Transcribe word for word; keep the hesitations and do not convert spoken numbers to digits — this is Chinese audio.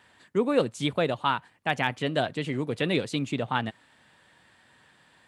如果有机会的话，大家真的就是如果真的有兴趣的话呢，